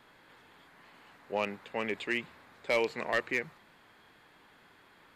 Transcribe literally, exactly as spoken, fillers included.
one twenty-three thousand R P M.